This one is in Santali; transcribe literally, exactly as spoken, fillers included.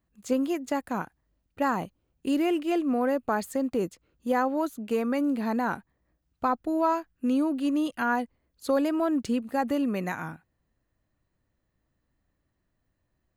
ᱡᱮᱜᱮᱫ ᱡᱟᱠᱟᱛ ᱯᱨᱟᱭ ᱤᱨᱟᱹᱞ ᱜᱮᱞ ᱢᱚᱲᱮ ᱯᱟᱨᱥᱮᱱᱴᱮᱡᱽ ᱭᱟᱳᱥ ᱜᱮᱢᱮᱧ ᱜᱷᱟᱱᱟ ᱯᱟᱯᱩᱣᱟ ᱱᱤᱭᱩ ᱜᱤᱱᱤ ᱟᱨ ᱥᱳᱞᱳᱢᱚᱱ ᱰᱷᱤᱯᱜᱟᱫᱮᱞ ᱢᱮᱱᱟᱜᱼᱟ ᱾